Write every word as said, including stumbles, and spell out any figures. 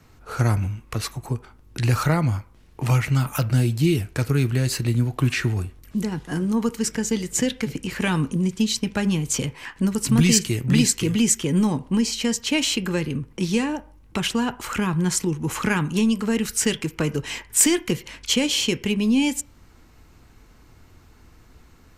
храмом, поскольку для храма важна одна идея, которая является для него ключевой. Да, но вот вы сказали церковь и храм, идентичные понятия. Но вот смотрите, близкие, близкие, близкие. Но мы сейчас чаще говорим: я пошла в храм на службу, в храм. Я не говорю в церковь пойду. Церковь чаще применяется